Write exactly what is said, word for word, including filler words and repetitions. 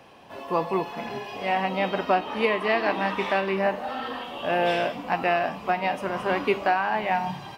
dua puluh ya. Ya hanya berbagi aja karena kita lihat eh, ada banyak saudara-saudara kita yang